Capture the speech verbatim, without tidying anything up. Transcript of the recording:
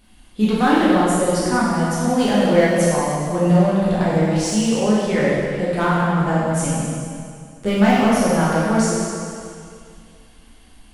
He divined at once that his comrades, wholly unaware of its fall, when no one could either see or hear it, had gone on without missing. They might also mount their horses.